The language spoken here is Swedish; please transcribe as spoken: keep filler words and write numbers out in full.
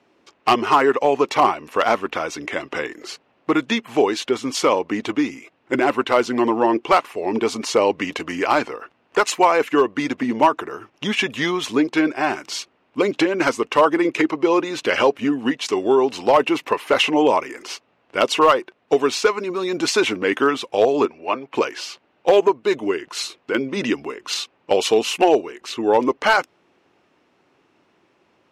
I'm hired all the time for advertising campaigns. But a deep voice doesn't sell B two B, and advertising on the wrong platform doesn't sell B two B either. That's why if you're a B two B marketer, you should use LinkedIn ads. LinkedIn has the targeting capabilities to help you reach the world's largest professional audience. That's right, over seventy million decision makers all in one place. All the big wigs, then medium wigs, also small wigs who are on the path